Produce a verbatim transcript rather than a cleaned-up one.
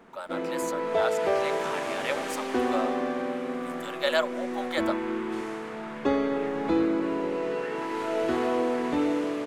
दुकानांतले संडास कितले घाणयारे रे म्हूण सांगू तुका. भितर गेल्यार ओकूंक येता.